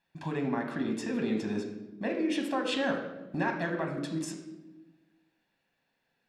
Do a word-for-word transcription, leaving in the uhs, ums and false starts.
putting my creativity into this, maybe you should start sharing. Not everybody who tweets